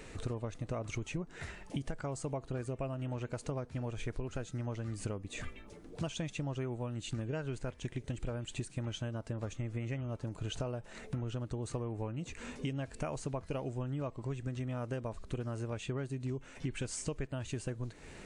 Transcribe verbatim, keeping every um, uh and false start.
którą właśnie to ad rzucił i taka osoba, która jest złapana, nie może kastować, nie może się poruszać, nie może nic zrobić. Na szczęście może je uwolnić inny gracz, wystarczy kliknąć prawym przyciskiem myszy na tym właśnie więzieniu, na tym krysztale i możemy tą osobę uwolnić. Jednak ta osoba, która uwolniła kogoś, będzie miała debuff, który nazywa się Residue i przez sto piętnaście sekund